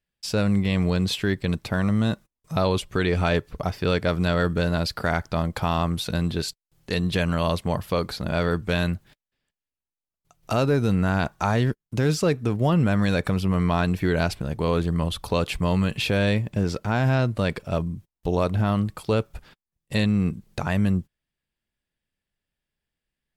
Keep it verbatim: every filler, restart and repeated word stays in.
seven game win streak in a tournament. That was pretty hype. I feel like I've never been as cracked on comms, and just in general, I was more focused than I've ever been. Other than that, I there's like the one memory that comes to my mind if you were to ask me, like, what was your most clutch moment, Shay, is I had like a Bloodhound clip in Diamond